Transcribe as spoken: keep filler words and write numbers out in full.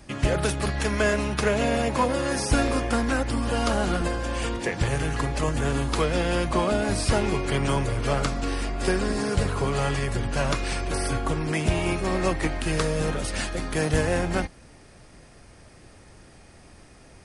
Y pierdes porque me entrego, es algo tan natural. Tener el control del juego es algo que no me va. Te dejo la libertad de hacer conmigo lo que quieras, de quererme.